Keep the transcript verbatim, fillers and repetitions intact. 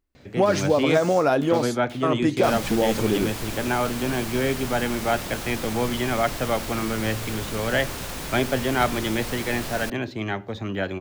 moi je vois vraiment l'alliance impeccable, tu vois, entre les deux. करना और जो ना गिव के बारे में बात करते हैं तो वो भी जो ना व्हाट्सएप आपको नंबर मैसेज हो रहा है, वहीं पर जो ना आप मुझे मैसेज करें, सारा जो ना सीन आपको समझा दूँगा।